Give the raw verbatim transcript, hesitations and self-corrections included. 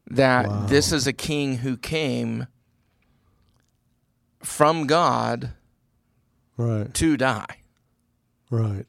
that wow. this is a king who came from God right. to die. Right.